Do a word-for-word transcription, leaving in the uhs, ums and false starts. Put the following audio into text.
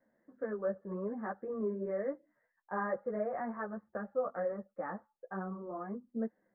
for listening. Happy New Year. Uh, today I have a special artist guest, um, Lawrence McCoy.